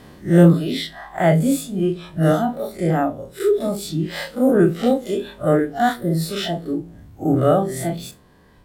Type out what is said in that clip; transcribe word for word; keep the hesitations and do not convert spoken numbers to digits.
L'homme riche a décidé de rapporter l'arbre tout entier pour le planter dans le parc de son château, au bord de sa piscine.